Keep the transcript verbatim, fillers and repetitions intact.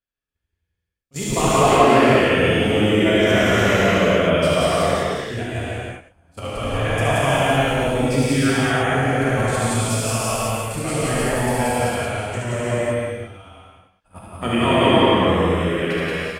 I mean,